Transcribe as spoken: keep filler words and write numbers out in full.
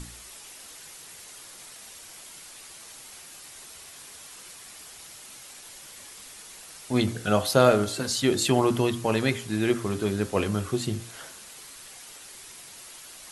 Oui, alors ça, euh, ça si, si on l'autorise pour les mecs, je suis désolé, il faut l'autoriser pour les meufs aussi.